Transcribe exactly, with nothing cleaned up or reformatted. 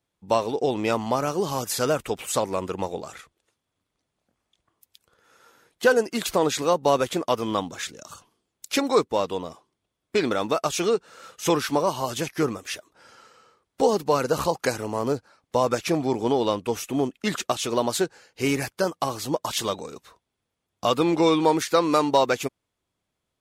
bağlı olmayan maraqlı hadisələr toplusu adlandırmaq olar. Gəlin ilk tanışlığa Babəkin adından başlayaq. Kim qoyub bu adı ona? Bilmirəm və açığı soruşmağa hacət görməmişəm. Bu ad barədə xalq qəhrəmanı Babəkin vurğunu olan dostumun ilk açıqlaması heyrətdən ağzımı açıla qoyub. Adım qoyulmamışdan mən Babəkin